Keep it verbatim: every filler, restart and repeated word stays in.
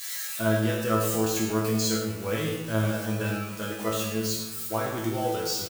and yet they are forced to work in a certain way. Uh, and then, then the question is, why do we do all this?